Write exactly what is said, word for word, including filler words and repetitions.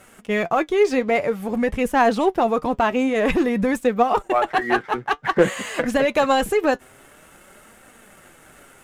Que, OK, j'ai, ben, vous remettrez ça à jour, puis on va comparer euh, les deux, c'est bon. Ouais, c'est ça. Vous avez commencé votre